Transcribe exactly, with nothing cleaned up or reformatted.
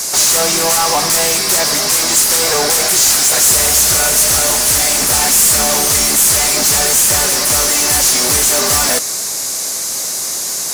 Show you how I make everything just fade away. Cause she's like sex, drugs, cocaine, body so insane. Jealous, telling, telling that she wish upon her.